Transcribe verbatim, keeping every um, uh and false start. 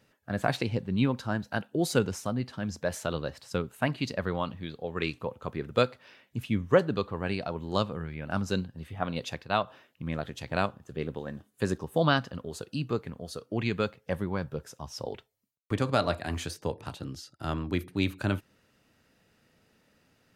And it's actually hit the New York Times and also the Sunday Times bestseller list. So thank you to everyone who's already got a copy of the book. If you've read the book already, I would love a review on Amazon. And if you haven't yet checked it out, you may like to check it out. It's available in physical format and also ebook and also audiobook, everywhere books are sold. We talk about like anxious thought patterns. Um, we've we've kind of